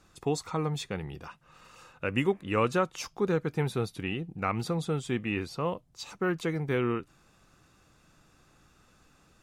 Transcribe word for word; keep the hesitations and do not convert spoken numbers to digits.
스포츠 칼럼 시간입니다. 미국 여자 축구 대표팀 선수들이 남성 선수에 비해서 차별적인 대우를